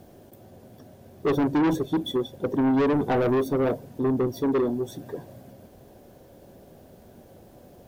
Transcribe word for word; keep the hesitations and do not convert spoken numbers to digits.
Los antiguos egipcios atribuyeron a la diosa Ba la invención de la música.